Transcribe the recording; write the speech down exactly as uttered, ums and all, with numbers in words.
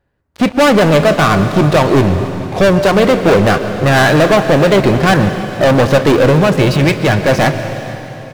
คิดว่ายังไงก็ตามคิมจองอึนคงจะไม่ได้ป่วยหนักนะฮะแล้วก็คงไม่ได้ถึงขั้นหมดสติหรือว่าเสียชีวิตอย่างกระแส